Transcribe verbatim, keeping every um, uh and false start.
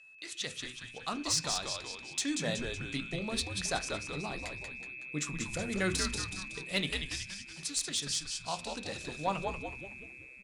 If Jeffrey were undisguised, two men would be almost exactly alike, which would be very noticeable in any case, and suspicious after the death of one of them.